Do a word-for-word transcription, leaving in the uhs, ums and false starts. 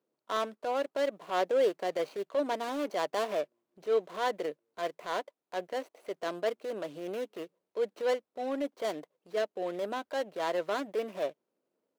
आमतौर पर भादो एकादशी को मनाया जाता है, जो भाद्र अर्थात अगस्त सितंबर के महीने के उज्ज्वल पूर्ण चंद्र या पूर्णिमा का ग्यारहवां दिन है।